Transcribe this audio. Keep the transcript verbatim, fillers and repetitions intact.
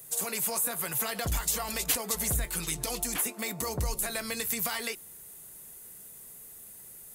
twenty-four seven, fly the packs round, make dough every second. We don't do tick, mate, bro, bro, tell him in if he violate.